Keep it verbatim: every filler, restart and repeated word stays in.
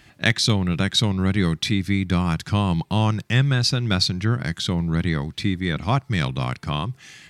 X Zone at x zone radio t v dot com, on M S N Messenger, X Zone Radio T V at hotmail dot com,